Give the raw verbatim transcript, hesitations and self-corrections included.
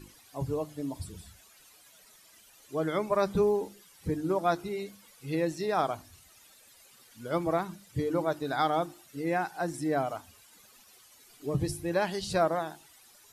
أو في وقت مخصوص. والعمرة في اللغة هي الزيارة. العمرة في لغة العرب هي الزيارة، وفي اصطلاح الشرع